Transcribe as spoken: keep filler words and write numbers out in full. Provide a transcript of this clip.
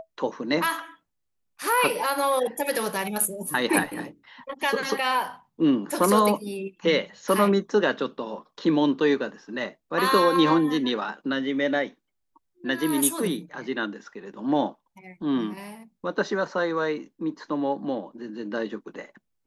豆腐ね。あ、はい、あの、食べたことあります。はいはいはい。なかなかうん、そ特徴の、的。ええ、そのはい。みっつがちょっと鬼門というかですね、割と日本人にあは馴染めない、馴染みあ、にそうくですい味ね。なんですけれども、へうん、え。私は幸いみっつとももう全然大丈夫で、